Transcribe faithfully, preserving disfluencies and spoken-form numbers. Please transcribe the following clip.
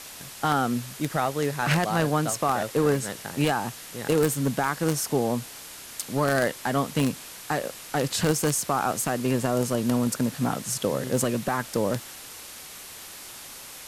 Um, you probably had. I had my one spot. It was yeah, yeah. It was in the back of the school, where I don't think I I chose this spot outside because I was like, no one's gonna come out of this door. It was like a back door.